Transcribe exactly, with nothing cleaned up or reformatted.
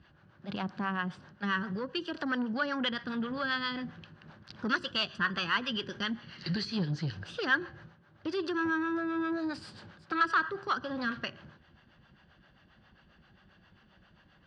Dari atas. Nah, gue pikir temen gue yang udah datang duluan. Gue masih kayak santai aja gitu kan. Itu siang siang. Siang. Itu jam setengah satu kok kita nyampe.